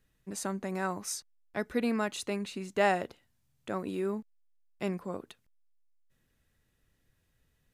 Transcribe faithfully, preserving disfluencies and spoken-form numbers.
to something else. I pretty much think she's dead, don't you? End quote.